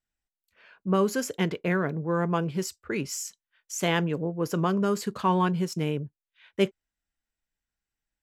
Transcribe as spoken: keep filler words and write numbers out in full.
Moses and Aaron were among his priests. Samuel was among those who call on his name. They